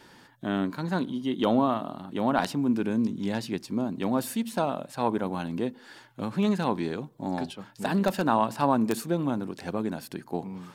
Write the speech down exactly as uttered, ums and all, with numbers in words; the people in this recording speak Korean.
음, 항상 이게 영화, 영화를 아신 분들은 이해하시겠지만 영화 수입사 사업이라고 하는 게 어, 흥행 사업이에요. 어, 그렇죠. 싼 값에 나와 사왔는데 수백만으로 대박이 날 수도 있고 음.